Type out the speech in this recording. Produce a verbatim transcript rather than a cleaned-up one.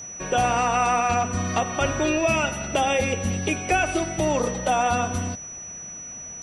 Apan kung watay ikasuporta